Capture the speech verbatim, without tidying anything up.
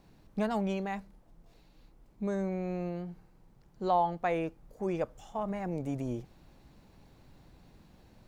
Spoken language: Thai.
งั้นเอางี้ไหมมึงลองไปคุยกับพ่อแม่มึงดีๆ